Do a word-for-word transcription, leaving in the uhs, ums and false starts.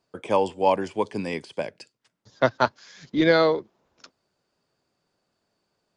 Kells Waters, what can they expect? You know,